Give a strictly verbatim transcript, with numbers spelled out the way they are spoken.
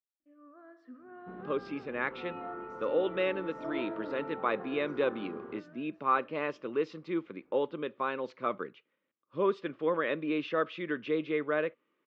Postseason action? The Old Man and the Three, presented by B M W, is the podcast to listen to for the ultimate finals coverage. Host and former N B A sharpshooter J J Redick